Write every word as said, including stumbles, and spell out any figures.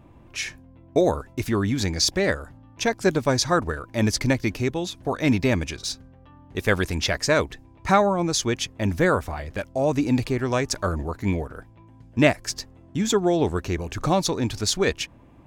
Or, if you are using a spare, check the device hardware and its connected cables for any damages. If everything checks out, power on the switch and verify that all the indicator lights are in working order. Next, use a rollover cable to console into the switch